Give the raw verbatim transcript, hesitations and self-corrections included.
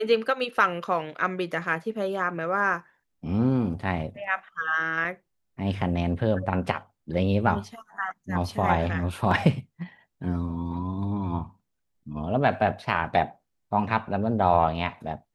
จริงๆก็มีฝั่งของอัมบริดอะค่ะที่พยายามแบบว่าอืมใช่พยายามหาให้คะแนนเพิ่มตามจับอะไรอย่างนี้เปล่ามีชาติจับใช่มาฟอยค่ะมาฟอยอ๋ออ๋อแล้วแบบแบบฉากแบบกองทัพดัมเบิลดอร์อย่างเงี้ยแบบ